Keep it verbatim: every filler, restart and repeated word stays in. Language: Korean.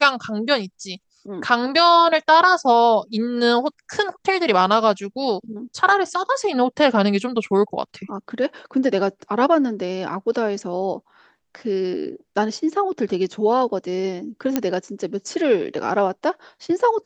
북강 강변 있지. 음. 강변을 따라서 있는 호, 큰 호텔들이 많아가지고 음. 차라리 싸다시 있는 호텔 가는 게 좀 더 좋을 것 같아. 아, 그래? 근데 내가 알아봤는데 아고다에서 그 나는 신상 호텔 되게 좋아하거든. 그래서 내가 진짜 며칠을 내가 알아봤다. 신상